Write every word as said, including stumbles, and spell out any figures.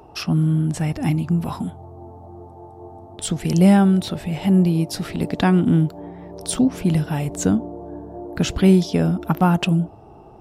schon seit einigen Wochen. Zu viel Lärm, zu viel Handy, zu viele Gedanken, zu viele Reize, Gespräche, Erwartungen.